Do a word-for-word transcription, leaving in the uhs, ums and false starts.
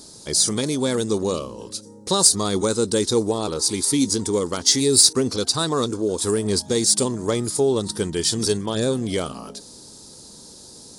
from anywhere in the world. Plus my weather data wirelessly feeds into a Rachio sprinkler timer and watering is based on rainfall and conditions in my own yard.